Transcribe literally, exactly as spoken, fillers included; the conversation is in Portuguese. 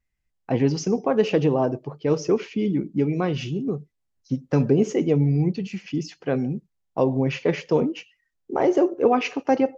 Às vezes você não pode deixar de lado, porque é o seu filho. E eu imagino que também seria muito difícil para mim algumas questões, mas eu, eu acho que eu estaria